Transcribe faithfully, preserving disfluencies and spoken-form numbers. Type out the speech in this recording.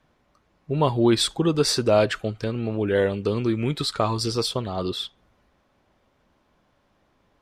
Uma rua escura da cidade contendo uma mulher andando e muitos carros estacionados.